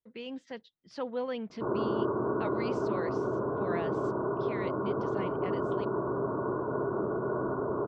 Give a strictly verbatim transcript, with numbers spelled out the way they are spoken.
for being such so willing to be a resource for us here at Knit Design Edit Sleep.